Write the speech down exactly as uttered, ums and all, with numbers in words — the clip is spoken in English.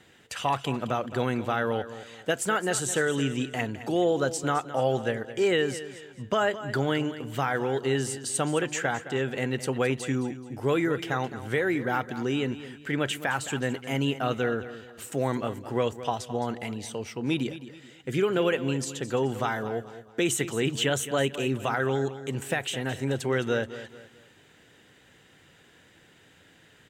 talking about going viral. That's not necessarily the end goal. That's not all there is, but going viral is somewhat attractive, and it's a way to grow your account very rapidly and pretty much faster than any other form of growth possible on any social media. If you don't know what it means to go viral, basically just like a viral infection, I think that's where the